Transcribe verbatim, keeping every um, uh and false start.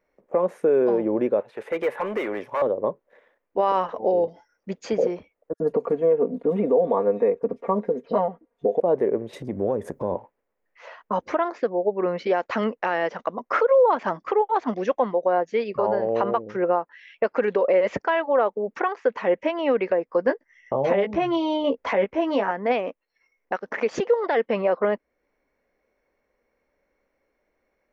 프랑스 어. 요리가 사실 세계 삼 대 요리 중 하나잖아. 와, 어, 미치지. 근데 또 그 중에서 음식이 너무 많은데 그래도 프랑스에서 좀 어. 먹어봐야 될 음식이 뭐가 있을까? 아, 프랑스 먹어볼 음식. 야, 당, 아, 야, 잠깐만. 크루아상. 크루아상 무조건 먹어야지. 이거는 반박 어, 불가. 야, 그리고 너 에스칼고라고 프랑스 달팽이 요리가 있거든? 어, 달팽이, 달팽이 안에 약간 그게 식용 달팽이야. 그러니까